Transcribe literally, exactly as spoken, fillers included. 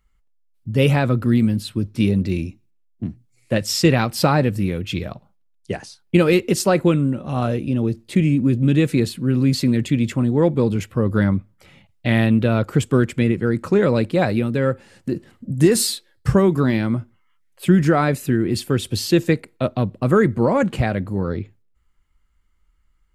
they have agreements with D and D hmm. that sit outside of the O G L. Yes. You know, it, it's like when, uh, you know, with two D, with Modiphius releasing their two D twenty World Builders program, and uh, Chris Birch made it very clear, like, yeah, you know, there, th- this program through Drive-Thru is for specific, a, a, a very broad category